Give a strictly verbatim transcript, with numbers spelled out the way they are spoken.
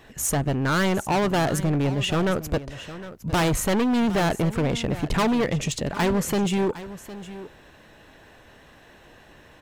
seven nine. All of that is going to be in the show notes. But by sending me that information, if you tell me you're interested, I will send you